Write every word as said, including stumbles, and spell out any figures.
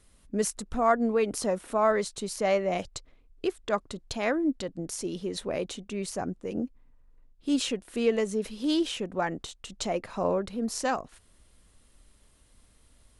Mister Pardon went so far as to say that, if Doctor Tarrant didn't see his way to do something, he should feel as if he should want to take hold himself.